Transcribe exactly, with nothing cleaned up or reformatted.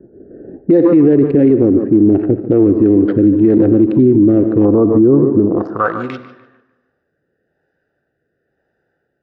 يأتي ذلك أيضا فيما حث وزير الخارجية الأمريكي ماركو روبيو من إسرائيل